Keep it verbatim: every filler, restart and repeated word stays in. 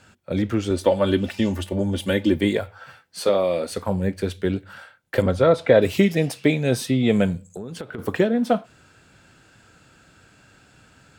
og lige pludselig står man lidt med kniven for struben, hvis man ikke leverer, så, så kommer man ikke til at spille. Kan man så skære det helt ind til benet og sige, jamen, Odense har købt forkert ind så?